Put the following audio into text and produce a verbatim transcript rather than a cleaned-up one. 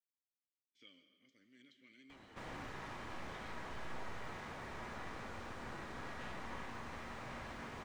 So I was like, man, that's funny. I ain't never heard